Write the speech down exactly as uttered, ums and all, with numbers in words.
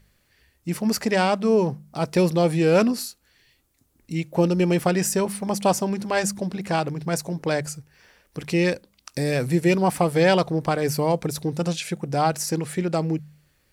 E fomos criados até os nove anos. E quando minha mãe faleceu, foi uma situação muito mais complicada, muito mais complexa. Porque é, viver numa favela como Paraisópolis, com tantas dificuldades, sendo filho da mulher,